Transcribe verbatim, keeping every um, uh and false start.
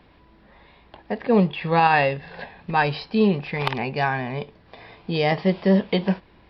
Let's go and drive my steam train I got in it. Yes, it's a, it's a